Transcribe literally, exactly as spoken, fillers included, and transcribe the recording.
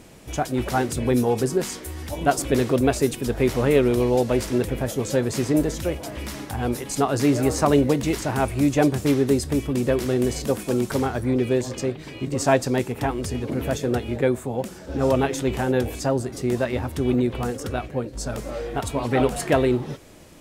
Attract new clients and win more business. That's been a good message for the people here who are all based in the professional services industry. Um, it's not as easy as selling widgets. I have huge empathy with these people. You don't learn this stuff when you come out of university. You decide to make accountancy the profession that you go for. No one actually kind of sells it to you that you have to win new clients at that point. So that's what I've been upscaling.